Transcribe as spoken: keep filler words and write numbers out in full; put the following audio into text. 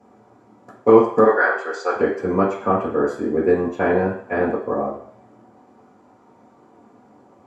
Both programs are subject to much controversy within China and abroad.